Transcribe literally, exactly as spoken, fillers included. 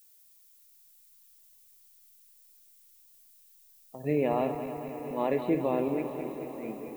अरे यार, महर्षि वाल्मीकि नहीं,